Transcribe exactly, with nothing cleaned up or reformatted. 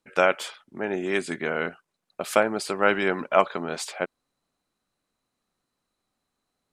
that many years ago a famous Arabian alchemist had